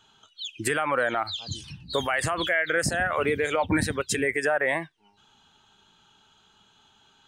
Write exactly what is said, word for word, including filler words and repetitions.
जिला मुरैना। तो भाई साहब का एड्रेस है और ये देख लो अपने से बच्चे लेके जा रहे हैं।